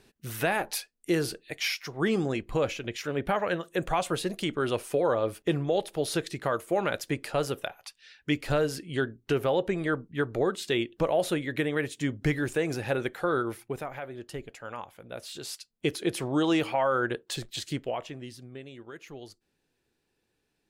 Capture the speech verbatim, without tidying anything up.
That is extremely pushed and extremely powerful. And, and Prosperous Innkeeper is a four of in multiple sixty card formats because of that. Because you're developing your, your board state, but also you're getting ready to do bigger things ahead of the curve without having to take a turn off. And that's just, it's, it's really hard to just keep watching these mini rituals.